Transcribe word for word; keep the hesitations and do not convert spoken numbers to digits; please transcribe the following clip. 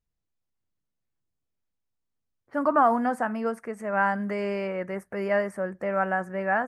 Son como unos amigos que se van de despedida de soltero a Las Vegas